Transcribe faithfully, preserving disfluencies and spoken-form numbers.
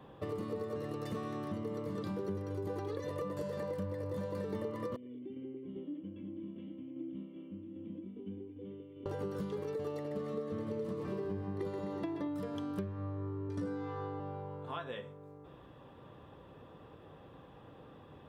Hi there.